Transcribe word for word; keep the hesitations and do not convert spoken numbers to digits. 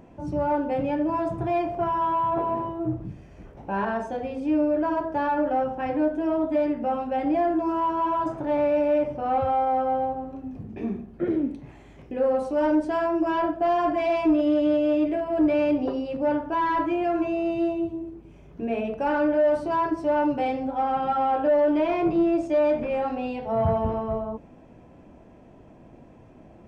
Ben il mostre fort, passa di giù la tavola, fai il tour del bon, ben il mostre fort. Lo suoncon vuol pa venir, lo neni vuol pa dormir, mais quand le suoncon vendra, lo neni se dormira.